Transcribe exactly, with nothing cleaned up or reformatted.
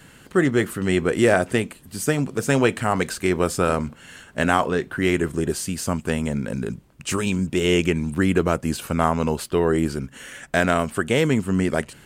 pretty big for me. But yeah, I think the same the same way comics gave us um, an outlet creatively to see something and, and dream big and read about these phenomenal stories. And and um, for gaming, for me, like